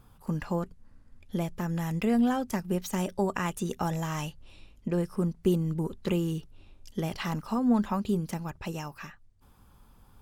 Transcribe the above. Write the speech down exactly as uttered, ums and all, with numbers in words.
คุณทศและตำนานเรื่องเล่าจากเว็บไซต์ โอ อาร์ จี ออนไลน์โดยคุณปิ่นบุตรีและฐานข้อมูลท้องถิ่นจังหวัดพะเยาค่ะ